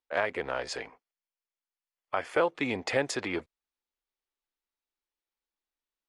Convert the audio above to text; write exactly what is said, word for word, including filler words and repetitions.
agonizing. I felt the intensity of